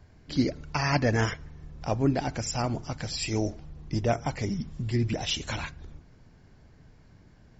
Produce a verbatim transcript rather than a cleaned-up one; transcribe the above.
ke adana abin da aka samu aka siyo idan aka yi girbi a shekara.